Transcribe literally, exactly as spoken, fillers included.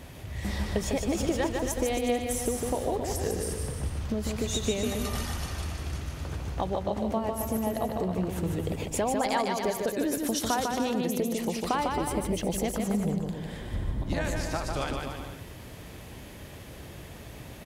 Also ich hätte nicht gedacht, dass der jetzt so verurkst ist, muss ich gestehen. Aber offenbar hat es den halt auch irgendwie verwirrt. Sagen wir mal ehrlich, der ist der übelst verstrahlt gegen, dass der nicht verstrahlt ist, hätte mich auch sehr gewundert. Jetzt hast du einen